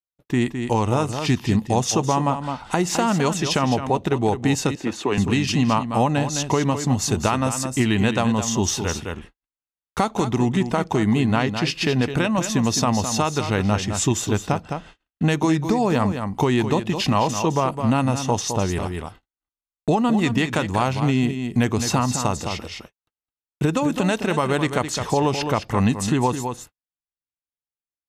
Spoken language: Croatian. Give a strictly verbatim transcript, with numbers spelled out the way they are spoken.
o različitim osobama, a i sami osjećamo potrebu opisati svojim bližnjima one s kojima smo se danas ili nedavno susreli. Kako drugi, tako i mi najčešće ne prenosimo samo sadržaj naših susreta, nego i dojam koji je dotična osoba na nas ostavila. On nam je gdjekad važniji nego sam sadržaj. Redovito ne treba velika psihološka pronicljivost